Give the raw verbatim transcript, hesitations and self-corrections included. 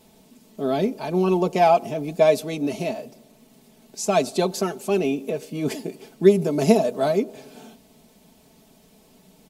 All right? I don't want to look out and have you guys reading ahead. Besides, jokes aren't funny if you read them ahead, right?